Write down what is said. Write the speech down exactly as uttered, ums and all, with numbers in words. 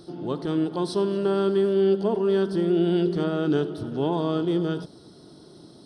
وكم قصمنا من قرية كانت ظالمة